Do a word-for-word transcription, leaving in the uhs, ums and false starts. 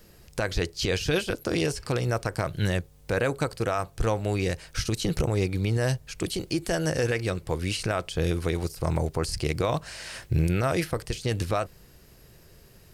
Także cieszy, że to jest kolejna taka perełka, która promuje Szczucin, promuje gminę Szczucin i ten region Powiśla czy województwa małopolskiego. No i faktycznie dwa